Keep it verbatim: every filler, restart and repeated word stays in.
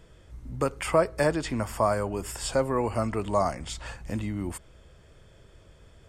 But try editing a file with several hundred lines, and you will